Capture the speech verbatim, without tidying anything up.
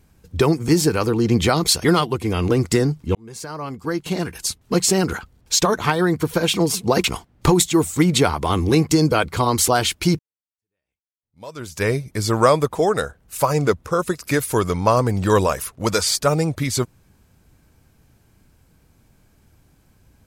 Don't visit other leading job sites. You're not looking on LinkedIn, you'll miss out on great candidates like Sandra. Start hiring professionals like you. Post your free job on linkedin.com slash people. Mother's Day is around the corner. Find the perfect gift for the mom in your life with a stunning piece of